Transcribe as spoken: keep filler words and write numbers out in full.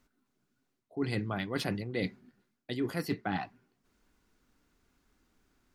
คุณเห็นไหมว่าฉันยังเด็ก อายุแค่สิบแปด